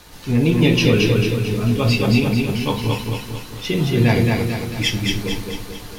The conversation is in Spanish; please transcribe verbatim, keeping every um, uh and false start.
La niña Chole levantó hacia mí los ojos llenos de lágrimas y suplicó: